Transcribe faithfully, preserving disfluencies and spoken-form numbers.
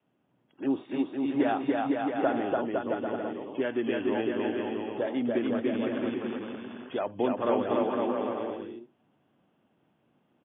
Mais aussi, il y a ta maison, tu as des maisons, tu as une belle maison, tu as bonne parole,